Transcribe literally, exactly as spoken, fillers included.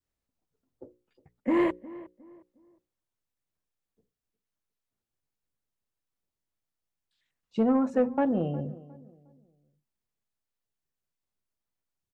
Do you know what's so funny?